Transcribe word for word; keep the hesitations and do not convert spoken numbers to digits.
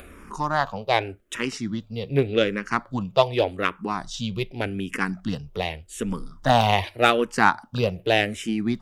ข้อแรกของการใช้ชีวิตเนี่ยหนึ่งเลยนะครับคุณต้องยอมรับว่าชีวิตมันมีการเปลี่ยนแปลงเสมอแต่เราจะเปลี่ยนแปลงชีวิต